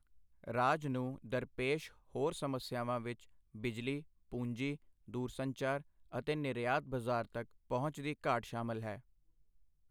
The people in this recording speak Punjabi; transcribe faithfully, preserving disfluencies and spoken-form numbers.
ਰਾਜ ਨੂੰ ਦਰਪੇਸ਼ ਹੋਰ ਸਮੱਸਿਆਵਾਂ ਵਿੱਚ ਬਿਜਲੀ, ਪੂੰਜੀ, ਦੂਰਸੰਚਾਰ ਅਤੇ ਨਿਰਯਾਤ ਬਜ਼ਾਰ ਤੱਕ ਪਹੁੰਚ ਦੀ ਘਾਟ ਸ਼ਾਮਲ ਹੈ।